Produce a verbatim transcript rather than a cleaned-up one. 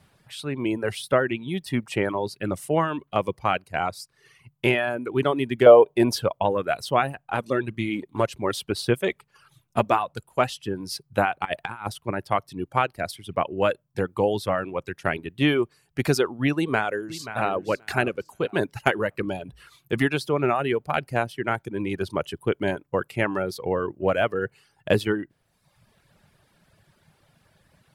actually mean they're starting YouTube channels in the form of a podcast. And we don't need to go into all of that. So I, I've learned to be much more specific about the questions that I ask when I talk to new podcasters about what their goals are and what they're trying to do, because it really matters, really matters uh, what kind of equipment that I recommend. If you're just doing an audio podcast, you're not going to need as much equipment or cameras or whatever as you're